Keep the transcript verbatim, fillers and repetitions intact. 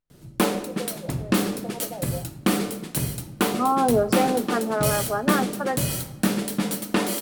哦，有些人会看它的外观，那它的